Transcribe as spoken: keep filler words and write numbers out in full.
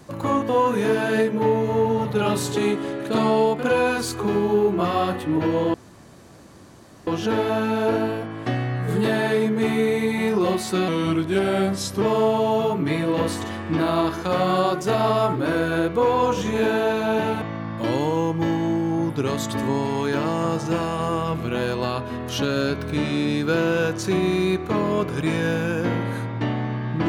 Ku Tvojej múdrosti, kto preskúmať môže, v nej milosrdenstvo, milosť nachádzame Božie. O múdrosť Tvoja zavrela všetky veci pod hriech.